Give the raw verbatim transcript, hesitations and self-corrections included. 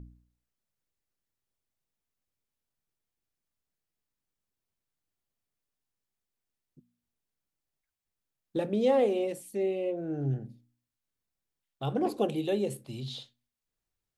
La mía es... em, vámonos con Lilo y Stitch.